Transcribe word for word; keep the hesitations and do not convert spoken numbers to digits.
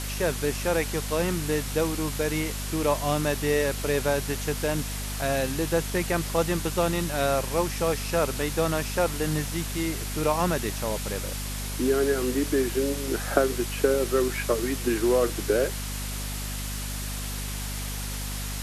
شف شرک قائم لدورو بری دورا آمده پریود چتن لدسته کم خادم بزانین روشا شر میدان شر لنزیکی دورا آمده چوا پریود یعنی ام دی بیجن هر دچه روشاوی دجوار دبه